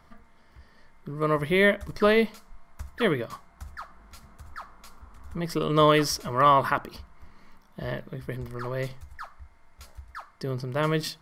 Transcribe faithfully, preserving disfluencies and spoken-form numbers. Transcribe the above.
We run over here, we play. There we go. Makes a little noise and we're all happy. Uh, wait for him to run away. Doing some damage.